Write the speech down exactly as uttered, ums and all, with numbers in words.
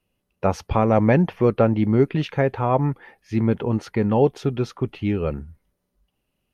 Das Parlament wird dann die Möglichkeit haben, sie mit uns genau zu diskutieren.